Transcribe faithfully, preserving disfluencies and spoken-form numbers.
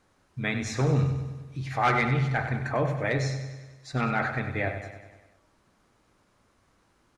Mein Sohn, ich frage nicht nach dem Kaufpreis, sondern nach dem Wert.